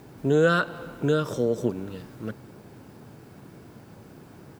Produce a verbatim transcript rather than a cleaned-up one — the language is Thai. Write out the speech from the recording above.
เนื้อเนื้อโคขุนไงมัน